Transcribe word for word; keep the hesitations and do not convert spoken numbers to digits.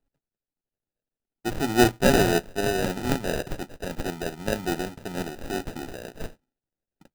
This would work better if they had email extension that amended Internet Associate had.